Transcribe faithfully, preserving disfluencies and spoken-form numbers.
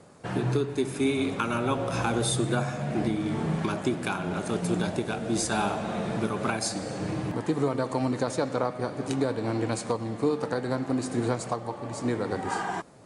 Itu T V analog harus sudah dimatikan atau sudah tidak bisa beroperasi. Berarti perlu ada komunikasi antara pihak ketiga dengan Dinas Kominfo terkait dengan pendistribusian set-top box di sini, Pak Kadis?